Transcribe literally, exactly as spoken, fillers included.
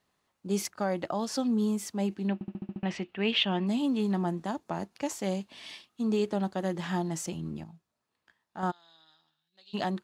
Discard also means may pinupunta na situation na hindi naman dapat kasi hindi ito nakatadhana sa inyo. Uh, naging